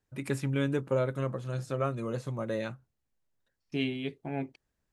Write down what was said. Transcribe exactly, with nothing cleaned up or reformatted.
ti que simplemente por hablar con la persona que está hablando, igual eso marea. Sí, es como